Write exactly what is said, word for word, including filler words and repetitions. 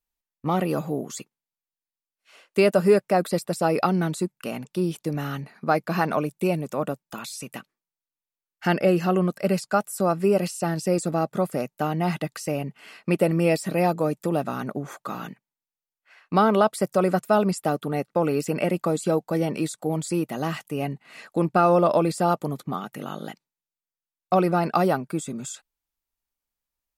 Marjo huusi. Tieto hyökkäyksestä sai Annan sykkeen kiihtymään, vaikka hän oli tiennyt odottaa sitä. Hän ei halunnut edes katsoa vieressään seisovaa profeettaa nähdäkseen, miten mies reagoi tulevaan uhkaan. Maan lapset olivat valmistautuneet poliisin erikoisjoukkojen iskuun siitä lähtien, kun Paolo oli saapunut maatilalle. Oli vain ajan kysymys.